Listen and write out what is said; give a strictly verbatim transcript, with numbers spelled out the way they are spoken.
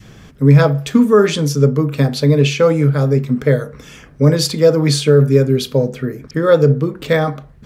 We have two versions of the boot camp, so I'm going to show you how they compare. One is Together We Serve, the other is Fold three. Here are the boot camp